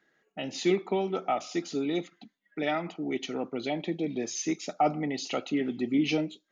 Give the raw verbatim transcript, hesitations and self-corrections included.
encircled a six-leafed plant which represented the six administrative divisions